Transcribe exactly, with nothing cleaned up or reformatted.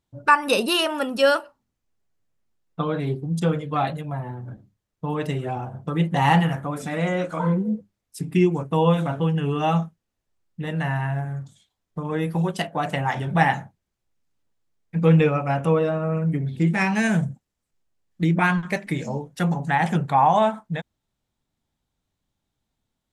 Banh vậy với em mình chưa? Tôi thì cũng chơi như vậy, nhưng mà tôi thì ờ, tôi biết đá nên là tôi sẽ có những skill của tôi và tôi nữa, nên là tôi không có chạy qua chạy lại giống bạn. Tôi nữa và tôi ờ, dùng kỹ năng á, đi banh các kiểu trong bóng đá thường có á. Nếu